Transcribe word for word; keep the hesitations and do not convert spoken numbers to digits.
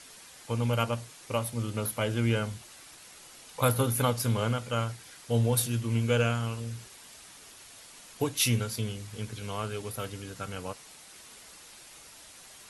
Quando eu morava próximo dos meus pais, eu ia quase todo final de semana para o almoço de domingo era rotina, assim, entre nós. Eu gostava de visitar minha avó.